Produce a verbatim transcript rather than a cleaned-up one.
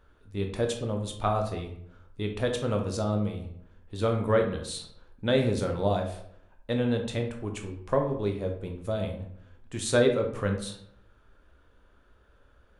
the attachment of his party, the attachment of his army, his own greatness, nay his own life, in an attempt which would probably have been vain, to save a prince